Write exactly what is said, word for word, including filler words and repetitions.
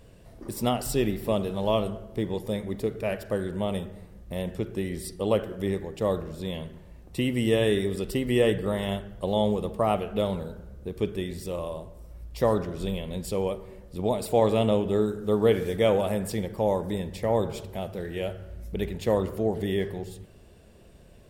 It's not city funded, and a lot of people think we took taxpayers' money and put these electric vehicle chargers in. T V A, it was a T V A grant along with a private donor that put these uh, chargers in. And so uh, as far as I know, they're they're ready to go. I hadn't seen a car being charged out there yet, but it can charge four vehicles.